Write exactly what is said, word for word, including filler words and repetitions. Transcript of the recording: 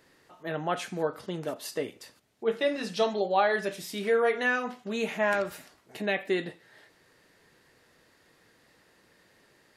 in a much more cleaned up state. Within this jumble of wires that you see here right now, we have connected